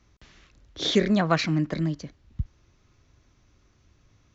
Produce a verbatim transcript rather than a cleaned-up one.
херня в вашем интернете